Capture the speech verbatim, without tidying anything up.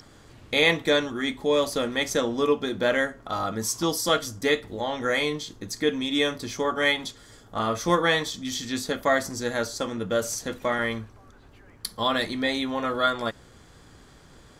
and gun recoil, so it makes it a little bit better. Um, it still sucks dick long range. It's good medium to short range. Uh, short range, you should just hip fire since it has some of the best hip firing on it. You may want to run like